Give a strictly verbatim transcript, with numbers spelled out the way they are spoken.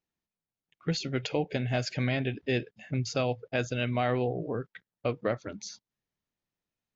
Christopher Tolkien has commended it himself as an admirable work of reference.